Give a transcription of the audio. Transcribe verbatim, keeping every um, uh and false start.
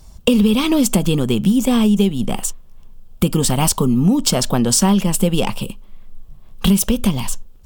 El verano está lleno de vida y de vidas. Te cruzarás con muchas cuando salgas de viaje. Respétalas.